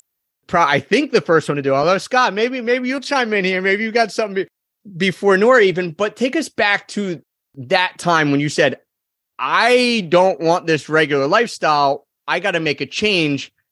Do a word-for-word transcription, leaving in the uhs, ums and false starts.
pro- I think the first one to do. Although Scott, maybe maybe you'll chime in here. Maybe you got something be- before Nora even. But take us back to that time when you said, "I don't want this regular lifestyle. I got to make a change."